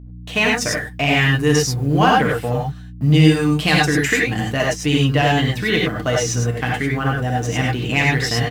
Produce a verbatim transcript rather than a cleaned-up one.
cancer and this wonderful new cancer treatment that's being done in three different places in the country. One of them is M D Anderson,